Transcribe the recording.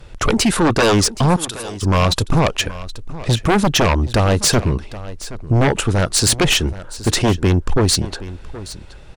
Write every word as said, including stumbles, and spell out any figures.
Twenty-four days after Valdemar's departure, his brother John died suddenly, not without suspicion that he had been poisoned.